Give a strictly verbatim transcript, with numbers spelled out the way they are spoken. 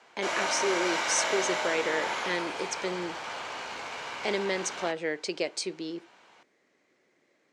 an absolutely exquisite writer, and it's been an immense pleasure to get to be